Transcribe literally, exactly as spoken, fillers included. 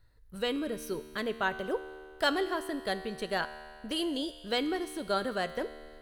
వెన్మురసు అనే పాటలో కమల్ హాసన్ కనిపించగా, దీన్ని వెన్మరస్సు గౌరవార్థం